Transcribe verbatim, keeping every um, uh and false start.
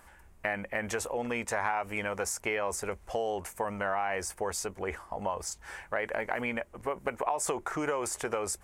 and and just only to have, you know, the scales sort of pulled from their eyes forcibly almost, right? I, I mean, but, but also kudos to those